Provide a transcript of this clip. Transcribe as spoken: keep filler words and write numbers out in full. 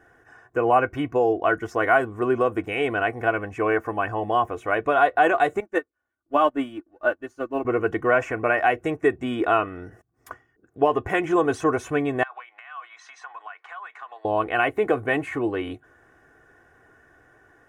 that a lot of people are just like, I really love the game and I can kind of enjoy it from my home office, right? But I I, don't, I think that while the uh, this is a little bit of a digression, but I, I think that the um while the pendulum is sort of swinging that way now, you see someone like Kelly come along, and I think eventually